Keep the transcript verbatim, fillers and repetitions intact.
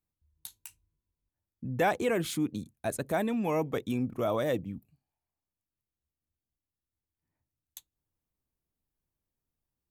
Da'irar shuɗi a tsakanin murabba'in rawaya biyu.